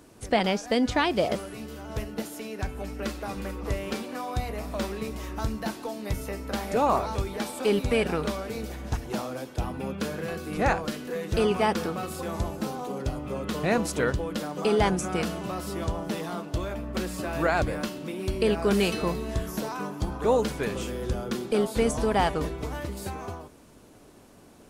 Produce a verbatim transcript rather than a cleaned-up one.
Spanish, then try this. Dog. El perro. Cat. El gato. Hamster. El hámster. Rabbit. El conejo. Goldfish. El pez dorado.